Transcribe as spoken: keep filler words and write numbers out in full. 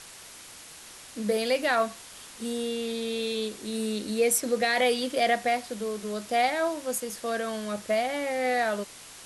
Bem legal. E, e, e esse lugar aí era perto do, do hotel? Vocês foram a pé?